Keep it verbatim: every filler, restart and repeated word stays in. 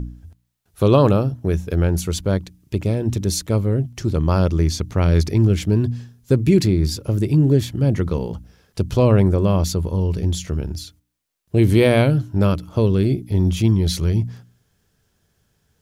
Vallona, with immense respect, began to discover, to the mildly surprised Englishman, the beauties of the English madrigal, deploring the loss of old instruments. Rivière, not wholly ingeniously,